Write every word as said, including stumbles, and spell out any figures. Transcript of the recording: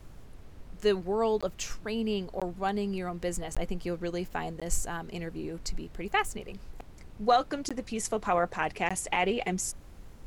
the world of training or running your own business, I think you'll really find this um, interview to be pretty fascinating. Welcome to the Peaceful Power Podcast, Addie. I'm